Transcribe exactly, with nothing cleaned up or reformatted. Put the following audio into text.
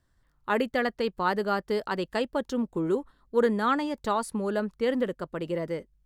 அடித்தளத்தை பாதுகாத்து அதைக் கைப்பற்றும் குழு ஒரு நாணய டாஸ் மூலம் தேர்ந்தெடுக்கப்படுகிறது.